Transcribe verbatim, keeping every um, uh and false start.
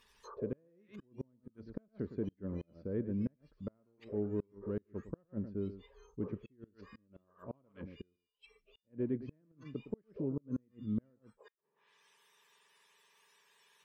Today, we're going to discuss her City Journal essay, The Next Battle Over Racial Preferences, which appears in our autumn issue, and it examines the push to eliminate merit